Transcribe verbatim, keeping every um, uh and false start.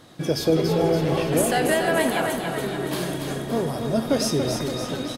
Это особенно ничего. Ну ладно, спасибо.